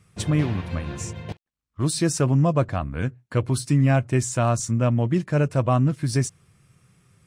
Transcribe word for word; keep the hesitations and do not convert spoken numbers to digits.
açmayı unutmayınız. Rusya Savunma Bakanlığı, Kapustin Yar test sahasında mobil kara tabanlı füzesi